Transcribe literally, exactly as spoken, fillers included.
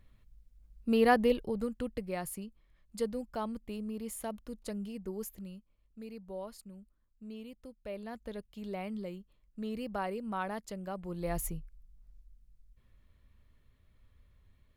ਮੇਰਾ ਦਿਲ ਉਦੋਂ ਟੁੱਟ ਗਿਆ ਸੀ ਜਦੋਂ ਕੰਮ 'ਤੇ ਮੇਰੇ ਸਭ ਤੋਂ ਚੰਗੇ ਦੋਸਤ ਨੇ ਮੇਰੇ ਬੌਸ ਨੂੰ ਮੇਰੇ ਤੋਂ ਪਹਿਲਾਂ ਤਰੱਕੀ ਲੈਣ ਲਈ ਮੇਰੇ ਬਾਰੇ ਮਾੜਾ ਚੰਗਾ ਬੋਲਿਆ ਸੀ